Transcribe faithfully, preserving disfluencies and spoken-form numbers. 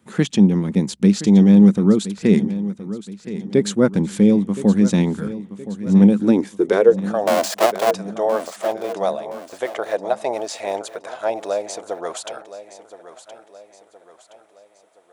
Christendom against basting a man with a roast pig. Dick's weapon failed before his anger, and when at length the battered colonel stepped into the door of a friendly dwelling, the victor had nothing in his hands but the hind legs of the roaster.